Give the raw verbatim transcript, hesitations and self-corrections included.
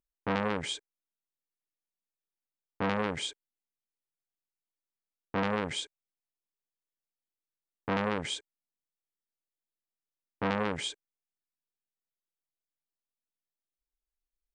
Nurse. Nurse. Nurse. Nurse. Nurse.